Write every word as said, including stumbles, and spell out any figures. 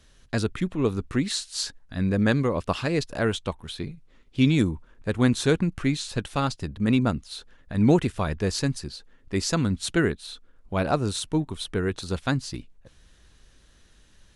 As a pupil of the priests and a member of the highest aristocracy, he knew that when certain priests had fasted many months and mortified their senses, they summoned spirits, while others spoke of spirits as a fancy.